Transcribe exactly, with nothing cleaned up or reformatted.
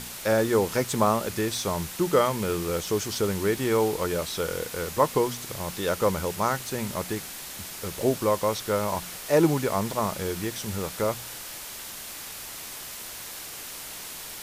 er jo rigtig meget af det, som du gør med uh, Social Selling Radio og jeres uh, blogpost, og det jeg gør med Help Marketing, og det uh, ProBlog også gør, og alle mulige andre uh, virksomheder gør.